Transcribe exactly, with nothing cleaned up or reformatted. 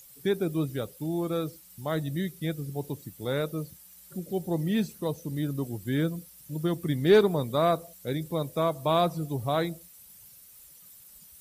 setenta e duas viaturas, mais de mil e quinhentas motocicletas. O compromisso que eu assumi no meu governo, no meu primeiro mandato, era implantar bases do raio